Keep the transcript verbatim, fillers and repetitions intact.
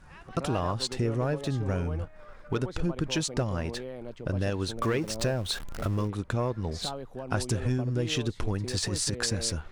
At last he arrived in Rome, where the Pope had just died, and there was great doubt among the cardinals as to whom they should appoint as his successor.